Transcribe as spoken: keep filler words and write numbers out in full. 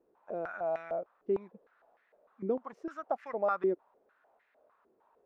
uh, uh, quem não precisa estar formado em